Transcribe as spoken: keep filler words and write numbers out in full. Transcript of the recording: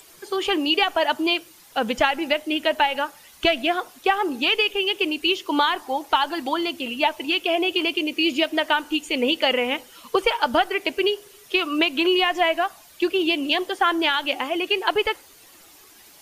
Social media पर अपने विचार भी व्यक्त नहीं कर पाएगा? क्या यह क्या हम ये देखेंगे कि नीतीश कुमार को पागल बोलने के लिए या फिर ये कहने के लिए कि नीतीश जी अपना काम ठीक से नहीं कर रहे हैं, उसे अभद्र टिप्पणी के में गिन लिया जाएगा? क्योंकि ये नियम तो सामने आ गया है, लेकिन अभी तक